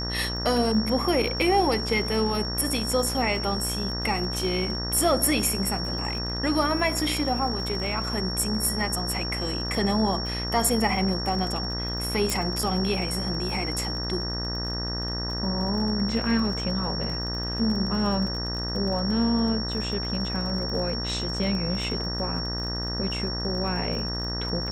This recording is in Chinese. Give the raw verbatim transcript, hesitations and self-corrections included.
呃，不会，因为我觉得我自己做出来的东西，感觉只有自己欣赏得来。如果要卖出去的话，我觉得要很精致那种才可以。可能我到现在还没有到那种非常专业还是很厉害的程度。哦，你这爱好挺好的。嗯啊，我呢就是平常如果时间允许的话，会去户外徒